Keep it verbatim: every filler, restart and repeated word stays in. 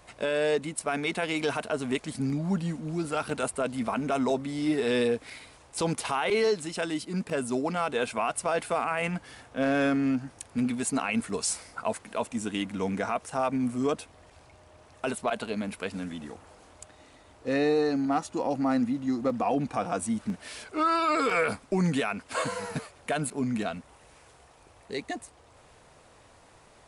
Äh, die zwei Meter Regel hat also wirklich nur die Ursache, dass da die Wanderlobby, äh, zum Teil sicherlich in persona der Schwarzwaldverein, ähm, einen gewissen Einfluss auf, auf diese Regelung gehabt haben wird. Alles weitere im entsprechenden Video. Äh, machst du auch mal ein Video über Baumparasiten? Äh, ungern. Ganz ungern. Regnet's?